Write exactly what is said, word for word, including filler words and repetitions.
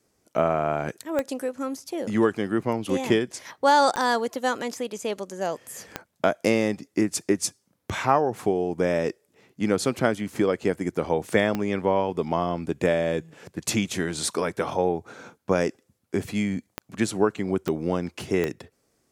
Uh, I worked in group homes, too. You worked in group homes yeah. with kids? Well, uh, with developmentally disabled adults. Uh, and it's it's powerful that, you know, sometimes you feel like you have to get the whole family involved, the mom, the dad, the teachers, like the whole. But if you just working with the one kid,